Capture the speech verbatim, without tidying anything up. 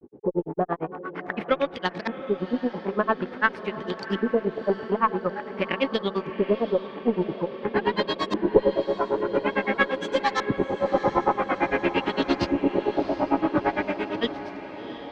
con il mare. Di fronte alla pratica di vita primale di maschio dell'equilibrio finanziario che rendono lo scenario unico.